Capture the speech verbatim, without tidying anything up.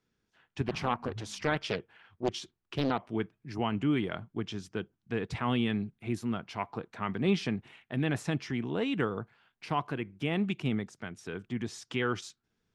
to the chocolate to stretch it, which came up with Gianduja, which is the, the Italian hazelnut chocolate combination. And then a century later, chocolate again became expensive due to scarce